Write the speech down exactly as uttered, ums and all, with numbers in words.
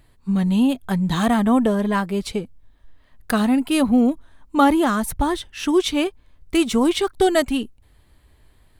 મને અંધારાનો ડર લાગે છે કારણ કે હું મારી આસપાસ શું છે તે જોઈ શકતો નથી.